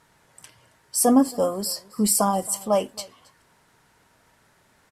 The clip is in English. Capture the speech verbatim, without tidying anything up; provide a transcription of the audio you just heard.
Some of those who saw its flight.